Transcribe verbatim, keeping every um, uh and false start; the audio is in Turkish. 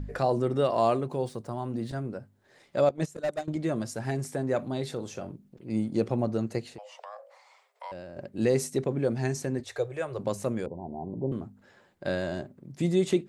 Kaldırdığı ağırlık olsa tamam diyeceğim de. Ya bak mesela ben gidiyorum mesela handstand yapmaya çalışıyorum. Yapamadığım tek şey. Ee, L sit yapabiliyorum. Handstand'e çıkabiliyorum da basamıyorum ama anladın mı? Ee, videoyu çek